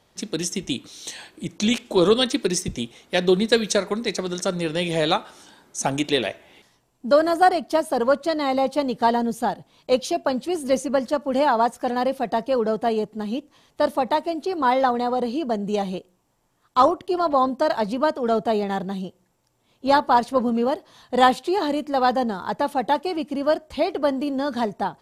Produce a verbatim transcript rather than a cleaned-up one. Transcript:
ची परिस्थिती, इथली कोरोनाची परिस्थिती या दोन्हीचा विचार करून त्याच्याबद्दलचा निर्णय घ्यायला सांगितलेला आहे। दोन हजार एकच्या सर्वोच्च न्यायालयाच्या निकालानुसार एकशे पंचवीस डेसिबलच्या पुढे आवाज करणारे फटाके उडवता येत नाहीत, तर फटाक्यांची माळ लावण्यावरही बंदी आहे। आऊट किंवा बॉम्ब तर अजिबात उडवता येणार नाही। या पार्श्वभूमीवर राष्ट्रीय हरित लवादानं आता फटाके विक्रीवर थेट बंदी न घालता